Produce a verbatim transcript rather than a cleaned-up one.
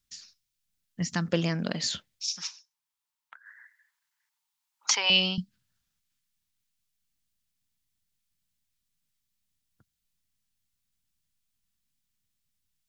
están peleando eso. Sí.